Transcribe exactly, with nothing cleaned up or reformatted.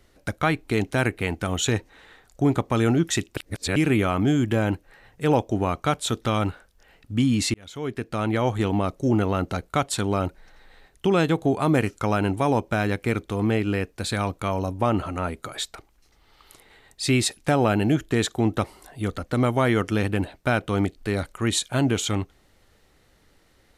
että kaikkein tärkeintä on se, kuinka paljon yksittäistä kirjaa myydään, elokuvaa katsotaan, biisiä soitetaan ja ohjelmaa kuunnellaan tai katsellaan. Tulee joku amerikkalainen valopää ja kertoo meille, että se alkaa olla vanhanaikaista. Siis tällainen yhteiskunta, jota tämä Wired-lehden päätoimittaja Chris Anderson